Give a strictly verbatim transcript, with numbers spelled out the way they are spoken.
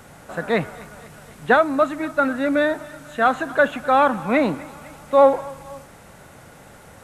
सके। जब मजहबी तंजीमें सियासत का शिकार हुई तो